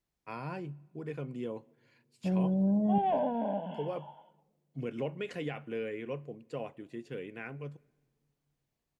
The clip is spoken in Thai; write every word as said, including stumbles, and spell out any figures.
อายพูดได้คำเดียวอืช็อกเพราะว่ามเหมือนรถไม่ขยับเลยรถผมจอดอยู่เฉยๆน้ำก็